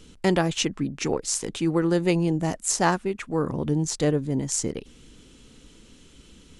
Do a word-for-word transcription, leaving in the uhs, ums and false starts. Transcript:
and I should rejoice that you were living in that savage world instead of in a city.